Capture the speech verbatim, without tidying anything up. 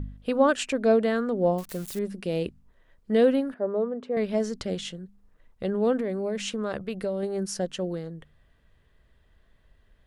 He watched her go down the walk and through the gate, noting her momentary hesitation and wondering where she might be going in such a wind.